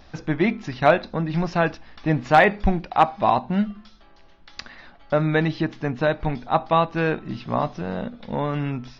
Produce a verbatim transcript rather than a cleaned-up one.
es bewegt sich halt und ich muss halt den Zeitpunkt abwarten. Ähm, wenn ich jetzt den Zeitpunkt abwarte, ich warte und